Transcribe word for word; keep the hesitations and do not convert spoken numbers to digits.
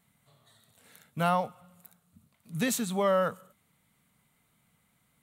Now, this is where